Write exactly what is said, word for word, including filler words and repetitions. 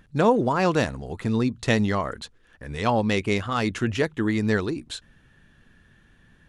No wild animal can leap ten yards, and they all make a high trajectory in their leaps.